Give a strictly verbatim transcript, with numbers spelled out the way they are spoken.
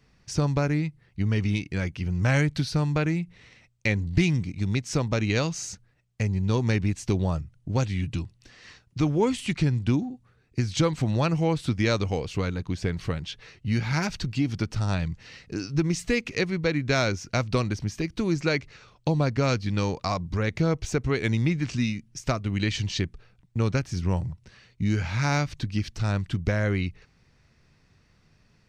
somebody, you may be like even married to somebody, and bing, you meet somebody else, and you know maybe it's the one. What do you do? The worst you can do is jump from one horse to the other horse, right? Like we say in French. You have to give the time. The mistake everybody does, I've done this mistake too, is like, oh my God, you know, I'll break up, separate, and immediately start the relationship. No, that is wrong. You have to give time to bury